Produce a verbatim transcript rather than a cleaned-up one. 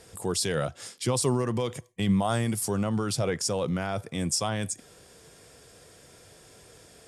Coursera. She also wrote a book, A Mind for Numbers, How to Excel at Math and Science.